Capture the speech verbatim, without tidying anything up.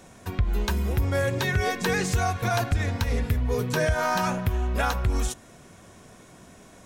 Umenirejesha kati nilipotea na kush